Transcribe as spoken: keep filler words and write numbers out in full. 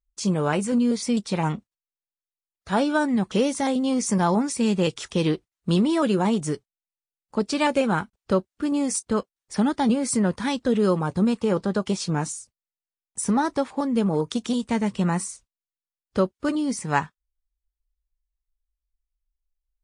地のワイズニュース一覧。台湾の経済ニュースが音声で聞ける、耳よりワイズ。こちらではトップニュースとその他ニュースのタイトルをまとめてお届けします。スマートフォンでもお聞きいただけます。トップニュースは、